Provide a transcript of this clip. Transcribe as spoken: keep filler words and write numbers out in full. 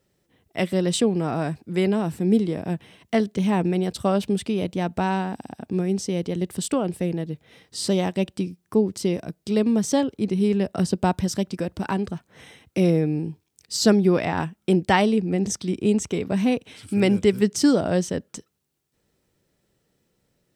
af relationer og venner og familie og alt det her, men jeg tror også måske, at jeg bare må indse, at jeg er lidt for stor en fan af det, så jeg er rigtig god til at glemme mig selv i det hele, og så bare passe rigtig godt på andre, øhm, som jo er en dejlig menneskelig egenskab at have, men det betyder også, at